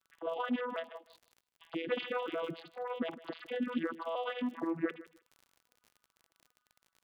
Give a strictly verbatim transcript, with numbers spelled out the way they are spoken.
On your records. Give it your loads. Make the schedule your call and improve your